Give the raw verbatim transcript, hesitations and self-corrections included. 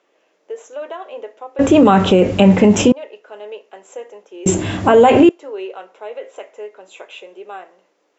The slowdown in the property market and continued economic uncertainties are likely to weigh on private sector construction demand.